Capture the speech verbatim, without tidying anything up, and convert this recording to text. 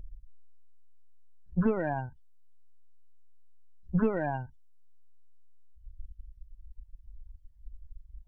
Gura, Gura.